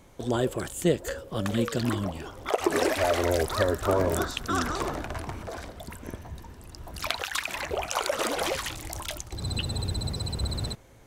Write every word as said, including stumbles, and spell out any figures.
Life are thick on Lake Ammonia. They have a little territorial dispute.